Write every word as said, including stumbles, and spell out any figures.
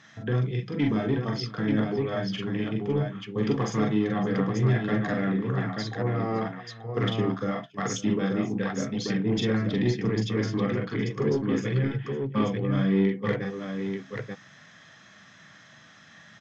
Dan itu di Bali pas kayak bulan Juni itu, itu pas lagi ramai-ramainya kan karena liburan sekolah, terus juga pas di Bali udah nggak musim hujan, jadi turis-turis luar negeri itu biasanya uh, mulai mulai